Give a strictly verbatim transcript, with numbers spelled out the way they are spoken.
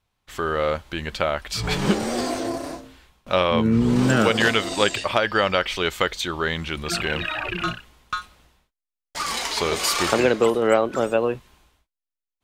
for uh, being attacked. um, no. When you're in a, like, high ground actually affects your range in this game. So it's spooky. I'm gonna build around my valley.